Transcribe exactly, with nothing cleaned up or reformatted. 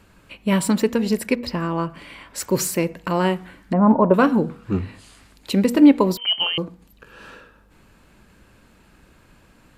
Já jsem si to vždycky přála zkusit, ale nemám odvahu. Hmm. Čím byste mě povzbudil?